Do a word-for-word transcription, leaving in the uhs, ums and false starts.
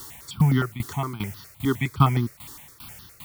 It's who you're becoming. You're becoming